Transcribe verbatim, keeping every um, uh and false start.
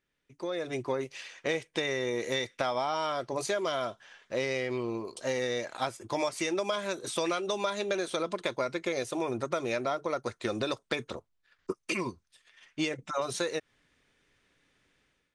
Bitcoin, el Bitcoin este, estaba, ¿cómo se llama? Em, eh, ha- como haciendo más, sonando más en Venezuela, porque acuérdate que en ese momento también andaban con la cuestión de los petros. Y entonces